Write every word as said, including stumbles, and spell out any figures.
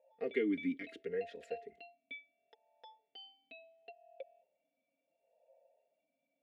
I'll go with the exponential setting.